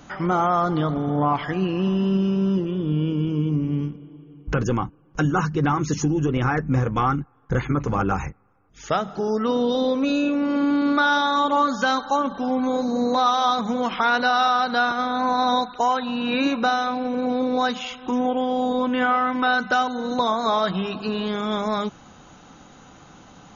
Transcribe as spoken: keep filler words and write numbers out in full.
तर्जमा, अल्लाह के नाम से शुरू जो निहायत मेहरबान रहमत वाला है। फकुलू मिम्मा रज़क़कुमुल्लाहु हलालन तय्यिबन वश्कुरू निअमतल्लाहि इन